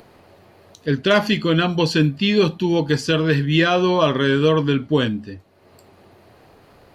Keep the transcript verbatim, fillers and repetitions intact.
El tráfico en ambos sentidos tuvo que ser desviado alrededor del puente.